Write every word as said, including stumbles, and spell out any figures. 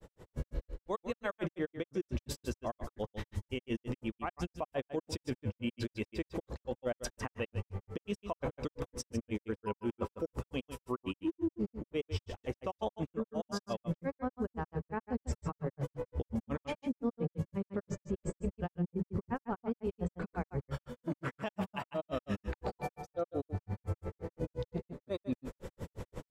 We're looking at right here, basically just this article, is the Ryzen five forty-six fifty G P U six core control threads have a base clock of three point seven gigahertz to the four point three, which I saw on here also.